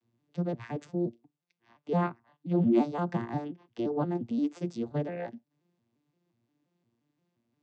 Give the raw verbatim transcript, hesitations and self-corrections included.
就被排除。第二，永远要感恩给我们第一次机会的人。